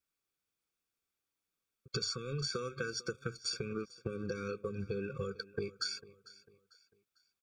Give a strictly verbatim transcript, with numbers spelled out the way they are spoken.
The song served as the fifth single from the album Real Earthquakes.